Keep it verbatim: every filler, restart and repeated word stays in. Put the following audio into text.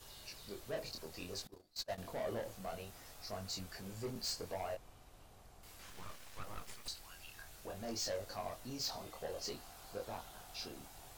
reputable dealers will spend quite a lot of money trying to convince the buyer when they say a car is high quality, that that actually